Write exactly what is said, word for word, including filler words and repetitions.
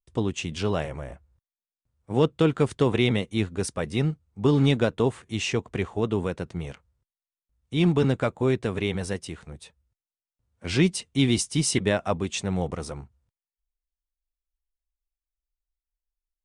получить желаемое. Вот только в то время их господин был не готов еще к приходу в этот мир. Им бы на какое-то время затихнуть. Жить и вести себя обычным образом.